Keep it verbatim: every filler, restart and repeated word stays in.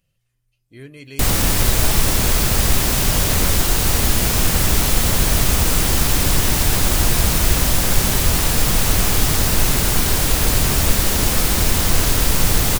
Unilever.